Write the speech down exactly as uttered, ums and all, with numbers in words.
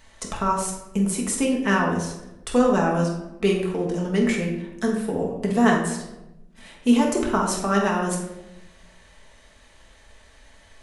to pass in sixteen hours, twelve hours being called elementary and four advanced. He had to pass five hours